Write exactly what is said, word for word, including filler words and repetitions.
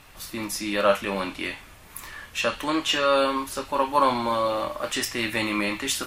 Sfinții Ierarh Leontie. Și atunci să coroborăm aceste evenimente și să